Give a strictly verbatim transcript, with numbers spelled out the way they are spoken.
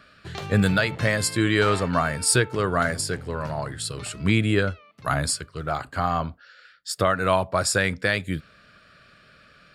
In the Night Pants Studios, I'm Ryan Sickler. Ryan Sickler on all your social media, ryan sickler dot com. Starting it off by saying thank you